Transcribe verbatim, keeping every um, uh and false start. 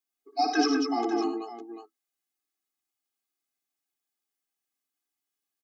Gat és un poble.